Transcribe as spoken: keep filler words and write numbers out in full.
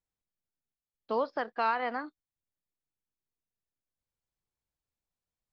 तो सरकार है ना।